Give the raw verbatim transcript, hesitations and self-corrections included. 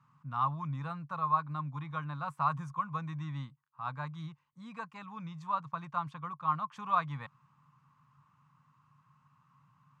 ನಾವು ನಿರಂತರವಾಗಿ ನಮ್ ಗುರಿಗಳನ್ನೆಲ್ಲ ಸಾಧಿಸ್ಕೊಂಡ್ ಬಂದಿದೀವಿ. ಹಾಗಾಗಿ ಈಗ ಕೆಲವು ನಿಜವಾದ ಫಲಿತಾಂಶಗಳು ಕಾಣೋಕ್ ಶುರು ಆಗಿವೆ.